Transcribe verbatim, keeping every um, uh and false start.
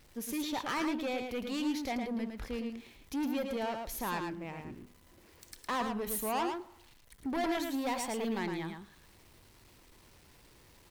so sicher einige der Gegenstände mitbringen, die wir dir sagen werden. Aber bevor, buenos días Alemania.